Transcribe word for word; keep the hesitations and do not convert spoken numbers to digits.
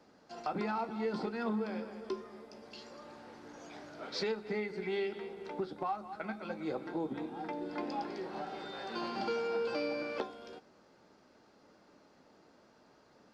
अभी आप ये सुने हुए शेर थे, इसलिए कुछ बात खनक लगी हमको भी।